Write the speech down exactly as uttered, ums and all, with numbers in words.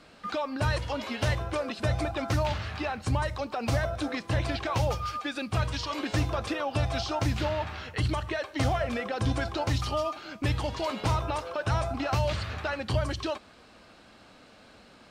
Komm live und direkt, burn dich weg mit dem Flow. Geh ans Mic und dann Rap, du gehst technisch K O. Wir sind praktisch unbesiegbar, theoretisch sowieso. Ich mach Geld wie Heu, Nigga, du bist doof wie Stroh. Mikrofonpartner, heute atmen wir aus. Deine Träume stürzen.